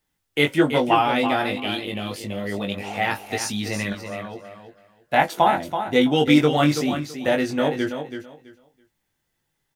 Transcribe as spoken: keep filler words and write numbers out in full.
If you're relying on an eight and oh scenario winning half the season in a row, that's fine. They will be the one seed. That is no, there's no, there's